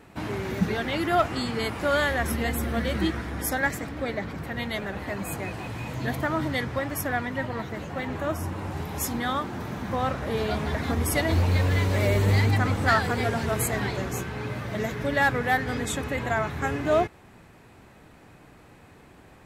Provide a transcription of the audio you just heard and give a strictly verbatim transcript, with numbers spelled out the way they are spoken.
de Río Negro y de toda la ciudad de Cipolletti son las escuelas que están en emergencia. No estamos en el puente solamente por los descuentos, sino por eh, las condiciones eh, en que estamos trabajando los docentes. En la escuela rural donde yo estoy trabajando,